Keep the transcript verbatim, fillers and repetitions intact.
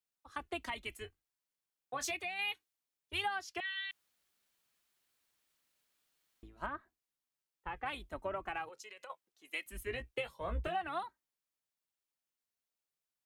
貼って解決。教えてひろしくんは高いところから落ちると気絶するって本当なの？